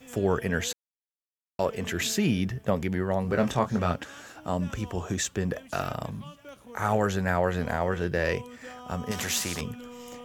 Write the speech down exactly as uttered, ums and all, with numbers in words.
for intercession. I'll intercede, don't get me wrong, but I'm talking about um, people who spend um, hours and hours and hours a day um, interceding.